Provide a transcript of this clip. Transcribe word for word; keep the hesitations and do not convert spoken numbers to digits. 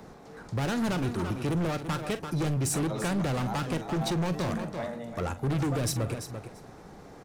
Barang haram itu dikirim lewat paket yang diselipkan dalam paket kunci motor. Pelaku diduga sebagai